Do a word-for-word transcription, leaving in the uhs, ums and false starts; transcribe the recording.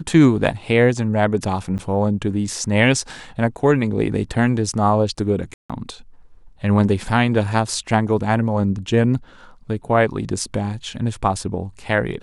Two, that hares and rabbits often fall into these snares, and accordingly they turn this knowledge to good account. And when they find a half-strangled animal in the jinn, they quietly dispatch, and if possible, carry it